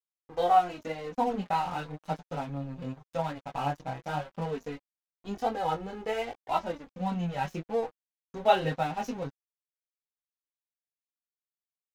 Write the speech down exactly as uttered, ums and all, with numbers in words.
너랑 이제 성훈이가 알고 가족들 알면은 너무 걱정하니까 말하지 말자. 그러고 이제 인천에 왔는데 와서 이제 부모님이 아시고 두 발 네 발 하신 거지.